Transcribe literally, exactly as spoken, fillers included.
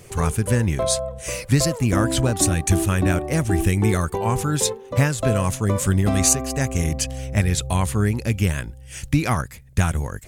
profit venues. Visit the Ark's website to find out everything the Ark offers, has been offering for nearly six decades, and is offering again. the ark dot org.